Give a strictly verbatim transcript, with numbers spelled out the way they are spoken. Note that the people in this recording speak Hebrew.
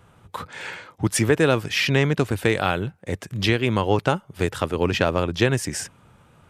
הוא ציוות אליו שני מתופפי על, את ג'רי מרוטה ואת חברו לשעבר לג'נסיס.